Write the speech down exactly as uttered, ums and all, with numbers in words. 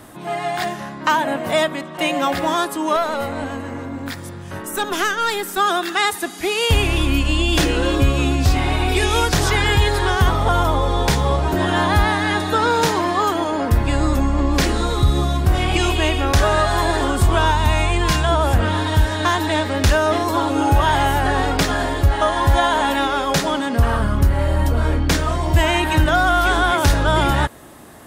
Out of everything I once was, somehow you saw a masterpiece. You changed my whole life. Ooh, you, you made my roads right, Lord. I never know why. Oh God, I wanna know.